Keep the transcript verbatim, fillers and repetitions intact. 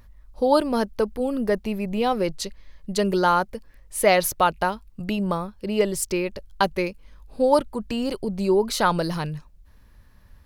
ਹੋਰ ਮਹੱਤਵਪੂਰਨ ਗਤੀਵਿਧੀਆਂ ਵਿੱਚ ਜੰਗਲਾਤ, ਸੈਰ ਸਪਾਟਾ, ਬੀਮਾ, ਰੀਅਲ ਅਸਟੇਟ ਅਤੇ ਹੋਰ ਕੁਟੀਰ ਉਦਯੋਗ ਸ਼ਾਮਲ ਹਨ।